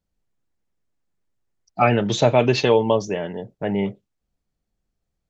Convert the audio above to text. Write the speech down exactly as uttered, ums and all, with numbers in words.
Aynen bu sefer de şey olmazdı yani. Hani